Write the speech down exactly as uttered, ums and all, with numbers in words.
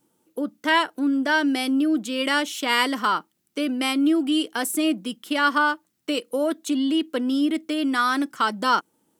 उत्थै उं'दा मेन्यू जेह्ड़ा शैल हा ते मेन्यू गी असें दिक्खेआ हा ते ओह् चिल्ली पनीर ते नान खाद्धा